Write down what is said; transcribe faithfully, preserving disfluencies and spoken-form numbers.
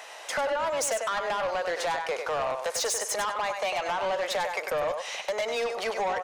Charlie on, you said, I'm not a leather jacket girl. That's just, it's not my thing. I'm not a leather jacket girl. And then you, you wore it